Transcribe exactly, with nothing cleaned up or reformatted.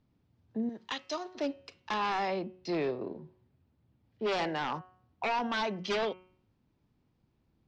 I don't think I do. Yeah, no. All my guilt